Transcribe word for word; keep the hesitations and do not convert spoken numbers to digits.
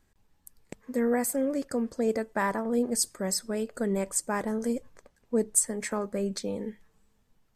The recently completed Batalink Expressway connects Batalith with central Beijing.